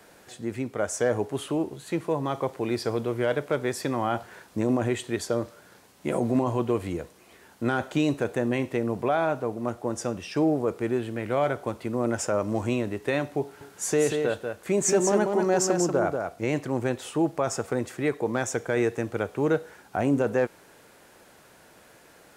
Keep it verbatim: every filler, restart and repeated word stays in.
De vir para a Serra ou para o Sul, se informar com a polícia rodoviária para ver se não há nenhuma restrição em alguma rodovia. Na quinta também tem nublado, alguma condição de chuva, período de melhora, continua nessa morrinha de tempo. Sexta, Sexta fim de fim semana, semana começa, começa a, mudar. a mudar. Entra um vento sul, passa a frente fria, começa a cair a temperatura, ainda deve